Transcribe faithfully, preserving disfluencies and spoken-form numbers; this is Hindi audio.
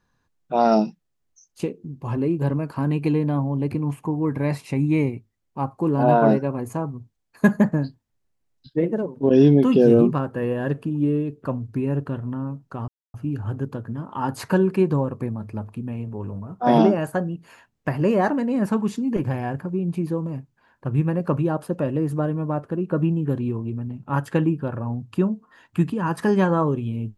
हाँ। चे- भले ही घर में खाने के लिए ना हो, लेकिन उसको वो ड्रेस चाहिए, आपको लाना हाँ पड़ेगा भाई साहब। देख रहे हो। वही मैं तो कह रहा यही हूँ। बात है यार कि ये कंपेयर करना काफी हद तक ना आजकल के दौर पे, मतलब कि मैं ये बोलूंगा, पहले हाँ ऐसा नहीं। पहले यार मैंने ऐसा कुछ नहीं देखा यार कभी इन चीजों में। तभी मैंने कभी आपसे पहले इस बारे में बात करी, कभी नहीं करी होगी मैंने, आजकल ही कर रहा हूँ। क्यों? क्योंकि आजकल ज्यादा हो रही है